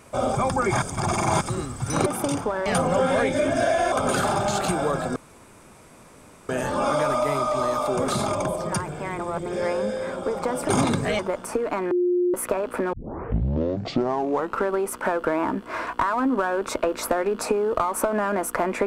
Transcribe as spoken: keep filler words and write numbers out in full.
No break. Mm, mm. Yeah, no break. Just keep working, man. I got a game plan for us. Tonight here in Woodland Green, we've just reported that two inmates escaped from the work release program. Alan Roach, age thirty-two, also known as Country